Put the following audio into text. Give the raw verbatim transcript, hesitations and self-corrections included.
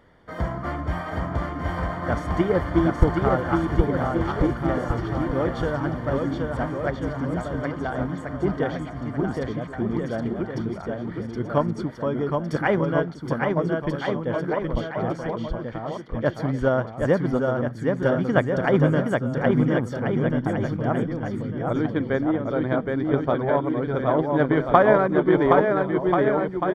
Das D F B-Pokal-Achtelfinale die deutsche Handball-Deutsche Handball-München und der Schiedsrichter König seine Rückrunde. Willkommen zu Folge dreihundert von der Podcast. Ja, zu dieser sehr besonderen, sehr besonderen, wie gesagt, dreihundert, dreihundert, dreihundert. Hallöchen Benni, oder ein herzliches Hallo an euch da draußen. Ja, wir feiern ein Jubiläum.